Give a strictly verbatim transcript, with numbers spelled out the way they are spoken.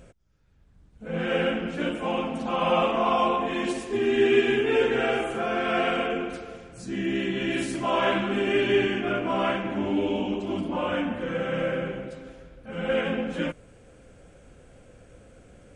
Ämtchen von Tharau ist die mir gefällt, sie ist mein Leben, mein Gut und mein Geld. Ämtchen